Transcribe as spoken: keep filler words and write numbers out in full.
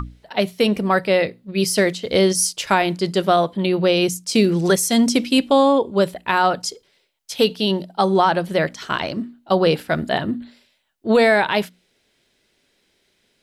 I think market research is trying to develop new ways to listen to people without taking a lot of their time away from them. Where I